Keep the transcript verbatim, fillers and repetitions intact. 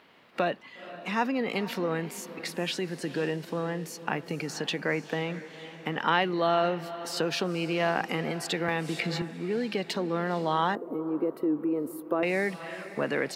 But having an influence, especially if it's a good influence, I think is such a great thing. And I love social media and Instagram because you really get to learn a lot and you get to be inspired, whether it's